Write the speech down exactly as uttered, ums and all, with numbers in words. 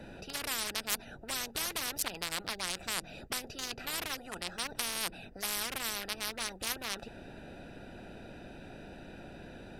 ที่เรานะคะวางแก้วน้ำใส่น้ำเอาไว้ค่ะบางทีถ้าเราอยู่ในห้องแอร์แล้วเรานะคะวางแก้วน้ำที่